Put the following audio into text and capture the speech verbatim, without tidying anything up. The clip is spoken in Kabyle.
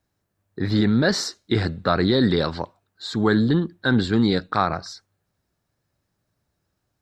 D yemma-s ihedder yal iḍ, s wallen amzun yeqqar-as.